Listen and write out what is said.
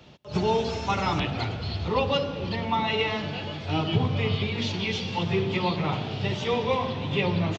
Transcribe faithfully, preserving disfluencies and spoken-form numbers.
Двох параметрах. Робот не має бути більш ніж один кілограм. Для цього є у нас